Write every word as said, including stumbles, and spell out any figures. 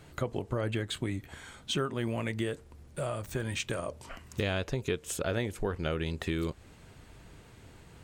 a couple of projects we certainly want to get uh, finished up. Yeah, I think it's I think it's worth noting too.